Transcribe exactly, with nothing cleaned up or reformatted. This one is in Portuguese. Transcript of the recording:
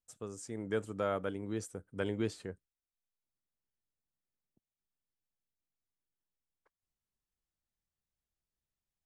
aspas, assim, dentro da, da linguista, da linguística.